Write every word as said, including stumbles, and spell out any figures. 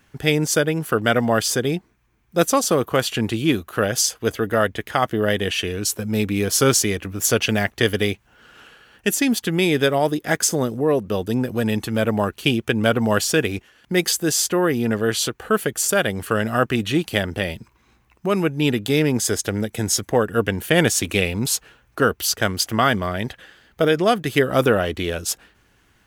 campaign setting for Metamor City? That's also a question to you, Chris, with regard to copyright issues that may be associated with such an activity. It seems to me that all the excellent world-building that went into Metamor Keep and Metamor City makes this story universe a perfect setting for an R P G campaign. One would need a gaming system that can support urban fantasy games. GURPS comes to my mind, but I'd love to hear other ideas.